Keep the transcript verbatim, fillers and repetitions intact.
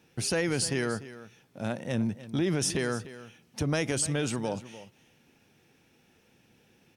or save us here uh, and leave us here to make us miserable.